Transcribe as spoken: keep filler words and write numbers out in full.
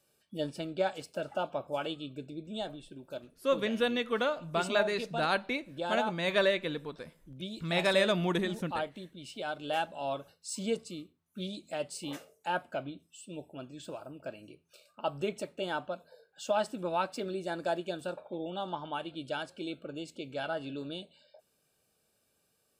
जनसंख्या स्थिरता पखवाड़े की गतिविधियां भी शुरू कर సో విన్స్ అన్ని కూడా బంగ్లాదేశ్ దాటి మనకు మేఘాలయకి వెళ్ళిపోతాయి మేఘాలయలో మూడు హిల్స్ ఉంటాయి ఆర్టీపీసీఆర్ ల్యాబ్ और सीएचसी पीएचसी ऐप का भी मुख्यमंत्री शुभारंभ करेंगे। आप देख सकते हैं यहाँ पर स्वास्थ्य विभाग से मिली जानकारी के अनुसार कोरोना महामारी की जांच के लिए प्रदेश के ग्यारह जिलों में